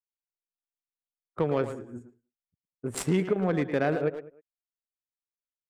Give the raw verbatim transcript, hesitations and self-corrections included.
Como, s- sí, como literal.